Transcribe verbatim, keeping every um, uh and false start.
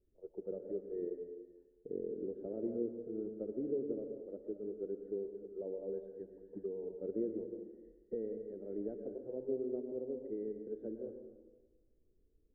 recuperación de eh, los salarios eh, perdidos, de la recuperación de los derechos laborales que hemos ido perdiendo. Eh, en realidad estamos hablando de un acuerdo que en tres años